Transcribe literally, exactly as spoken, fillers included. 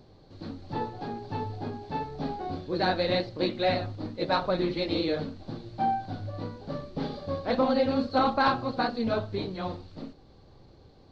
Vous avez l'esprit clair et parfois du génie. Répondez-nous sans part qu'on se fasse une opinion.